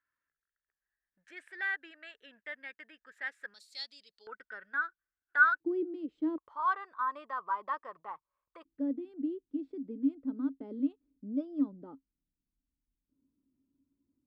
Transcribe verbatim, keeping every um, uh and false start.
जिसलै बी में इंटरनैट्ट दी कुसै समस्या दी रिपोर्ट करनां तां कोई म्हेशा फौरन आने दा वायदा करदा ऐ ते कदें बी किश दिनें थमां पैह्लें नेईं औंदा।